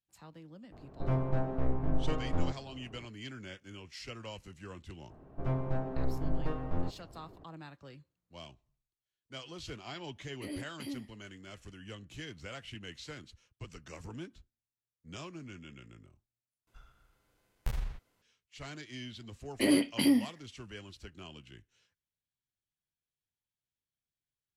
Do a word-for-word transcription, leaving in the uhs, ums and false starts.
That's how they limit people. So they know how long you've been on the internet, and they'll shut it off if you're on too long. Absolutely. It shuts off automatically. Wow. Now, listen, I'm okay with parents implementing that for their young kids. That actually makes sense. But the government? No, no, no, no, no, no, no. China is in the forefront of a lot of this surveillance technology.